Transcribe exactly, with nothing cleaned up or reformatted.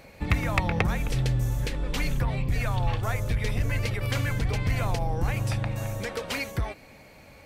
Be alright. We gon' be alright. Do you hear me? Do you feel me? We gon' be alright. Nigga, we gon'